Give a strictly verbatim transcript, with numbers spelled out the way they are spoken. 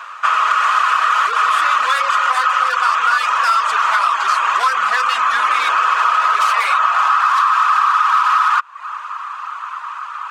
This machine weighs approximately about nine thousand pounds. This is one heavy-duty machine.